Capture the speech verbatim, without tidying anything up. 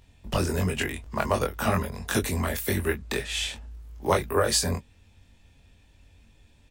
Pleasant imagery, my mother, Carmen, cooking my favorite dish, white rice and